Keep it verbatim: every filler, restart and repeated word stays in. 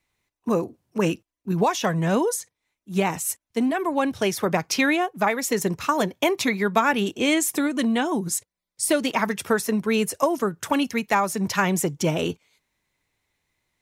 Whoa, wait, we wash our nose? Yes, the number one place where bacteria, viruses, and pollen enter your body is through the nose. So the average person breathes over twenty-three thousand times a day.